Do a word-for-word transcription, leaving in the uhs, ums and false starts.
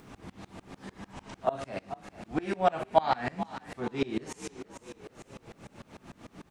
Okay, we want to find for these